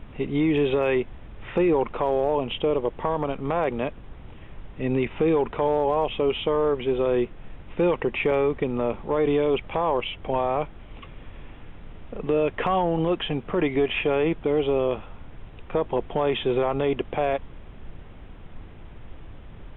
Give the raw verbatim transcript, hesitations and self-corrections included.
it uses a field coil instead of a permanent magnet, and the field coil also serves as a filter choke in the radio's power supply. The cone looks in pretty good shape. There's a couple of places that I need to pat